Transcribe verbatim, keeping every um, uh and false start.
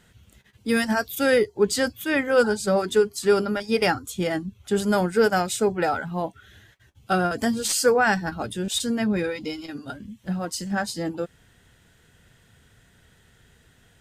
因为它最我记得最热的时候就只有那么一两天，就是那种热到受不了，然后呃，但是室外还好，就是室内会有一点点闷，然后其他时间都